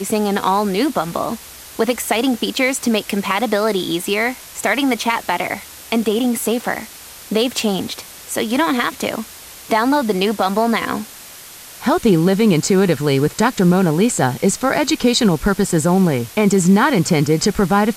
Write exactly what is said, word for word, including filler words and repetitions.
Introducing an all-new Bumble, with exciting features to make compatibility easier, starting the chat better, and dating safer. They've changed, so you don't have to. Download the new Bumble now. Healthy living intuitively with Doctor Mona Lisa is for educational purposes only and is not intended to provide a